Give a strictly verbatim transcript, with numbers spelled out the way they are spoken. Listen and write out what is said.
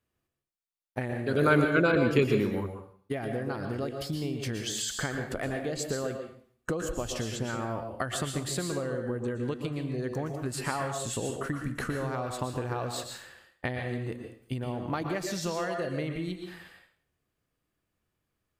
And yeah, they're not they're not even kids anymore. Yeah, they're not. They're like teenagers, kind of. And I guess they're like Ghostbusters now, or something similar, where they're looking in, they're going to this house, this old creepy Creole house, haunted house. And, you know, my guesses are that maybe